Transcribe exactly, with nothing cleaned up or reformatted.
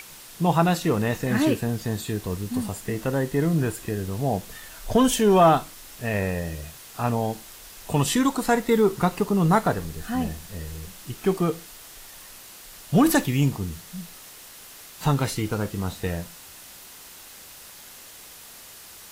の話をね、先週、はい、先々週とずっとさせていただいているんですけれども、うん、今週は、えー、あの、この収録されている楽曲の中でもですね、はい、えー、一曲、森崎ウィンクに参加していただきまして、